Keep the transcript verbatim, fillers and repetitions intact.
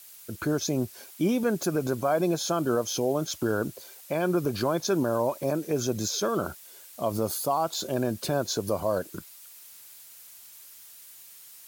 and piercing even to the dividing asunder of soul and spirit, and of the joints and marrow, and is a discerner of the thoughts and intents of the heart.